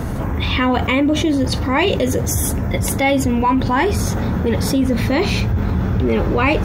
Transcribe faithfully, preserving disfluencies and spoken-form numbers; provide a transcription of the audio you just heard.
how it ambushes its prey is it, it stays in one place when it sees a fish, and then it waits